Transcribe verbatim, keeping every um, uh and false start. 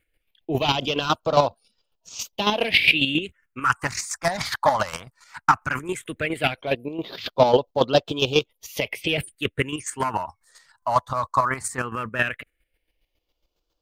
uváděná pro starší mateřské školy a první stupeň základních škol podle knihy Sex je vtipný slovo od Cory Silverberg.